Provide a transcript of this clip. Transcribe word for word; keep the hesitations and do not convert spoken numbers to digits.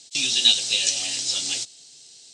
use another pair of hands on my